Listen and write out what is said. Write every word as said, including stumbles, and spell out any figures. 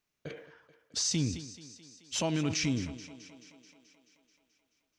Sim, só um minutinho.